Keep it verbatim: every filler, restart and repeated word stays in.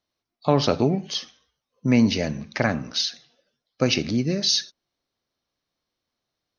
Els adults mengen crancs, pagellides.